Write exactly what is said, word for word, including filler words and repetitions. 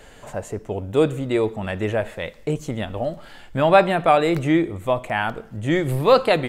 Ça, c'est pour d'autres vidéos qu'on a déjà fait et qui viendront. Mais on va bien parler du vocab, du vocabulaire.